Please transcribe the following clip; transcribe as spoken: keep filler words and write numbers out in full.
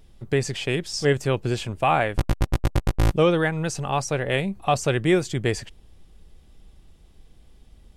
Basic shapes, Wavetail position five. Lower the randomness on oscillator A. Oscillator B, let's do basic.